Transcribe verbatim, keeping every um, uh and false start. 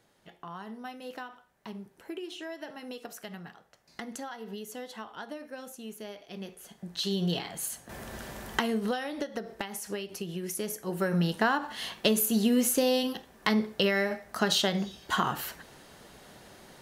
on my makeup, I'm pretty sure that my makeup's gonna melt. Until I researched how other girls use it, and it's genius. I learned that the best way to use this over makeup is using an air cushion puff.